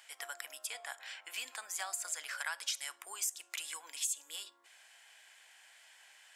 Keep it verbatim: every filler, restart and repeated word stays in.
этого комитета Винтон взялся за лихорадочные поиски приемных семей